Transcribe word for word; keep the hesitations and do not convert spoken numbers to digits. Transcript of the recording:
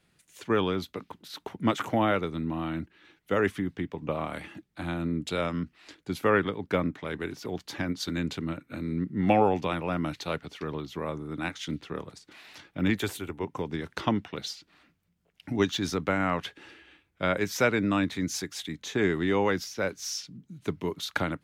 thrillers, but much quieter than mine. Very few people die, and um, there's very little gunplay, but it's all tense and intimate and moral dilemma type of thrillers rather than action thrillers. And he just did a book called The Accomplice, which is about, uh, it's set in nineteen sixty-two. He always sets the books kind of